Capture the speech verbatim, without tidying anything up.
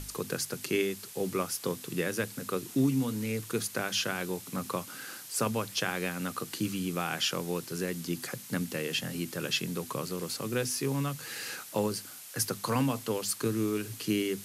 ezt a két oblasztot, ugye ezeknek az úgymond népköztárságoknak a szabadságának a kivívása volt az egyik, hát nem teljesen hiteles indoka az orosz agressziónak, ahhoz ezt a Kramatorszk körül kép